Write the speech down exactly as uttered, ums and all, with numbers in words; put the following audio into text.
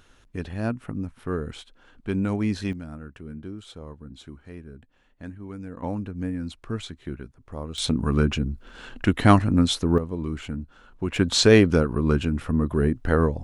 It had from the first been no easy matter to induce sovereigns who hated, and who in their own dominions persecuted the Protestant religion, to countenance the revolution which had saved that religion from a great peril.